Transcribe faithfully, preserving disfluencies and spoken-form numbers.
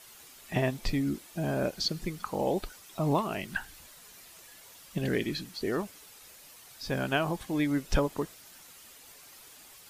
and to uh, something called a line in a radius of zero. So now hopefully we've teleported